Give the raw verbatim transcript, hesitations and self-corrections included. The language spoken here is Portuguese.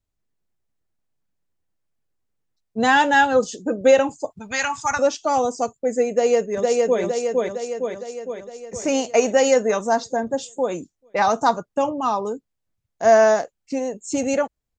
Não, não, eles beberam, beberam fora da escola, só que depois a ideia deles ideia foi, deles, ideia foi, deles, ideia foi, ideia foi, ideia foi. Sim, a ideia deles às tantas foi, ela estava tão mal uh, que decidiram,